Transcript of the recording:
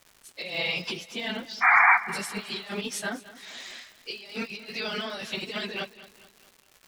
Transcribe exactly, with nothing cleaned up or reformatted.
eh, cristianos, entonces seguí la misa, y ahí me quedé tipo, no, definitivamente no.